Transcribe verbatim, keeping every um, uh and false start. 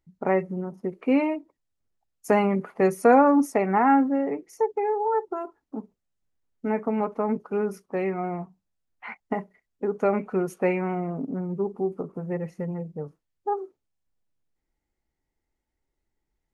prédio não sei o quê, sem proteção, sem nada. Isso é que é um ator. Não é como o Tom Cruise que tem um. O Tom Cruise tem um, um duplo para fazer as cenas dele.